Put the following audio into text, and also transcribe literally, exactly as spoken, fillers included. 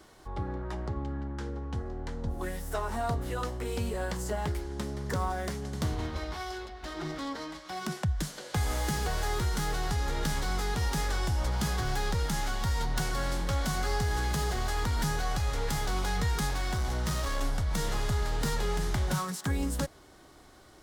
With our help you'll be a tech guard.